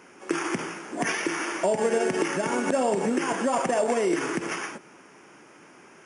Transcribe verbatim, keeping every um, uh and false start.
Over to John Joe. Do not drop that wave.